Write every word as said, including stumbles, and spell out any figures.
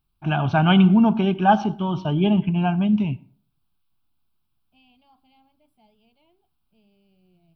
Cla- O sea, ¿no hay ninguno que dé clase? ¿Todos adhieren generalmente? Eh, no, generalmente se adhieren. eh,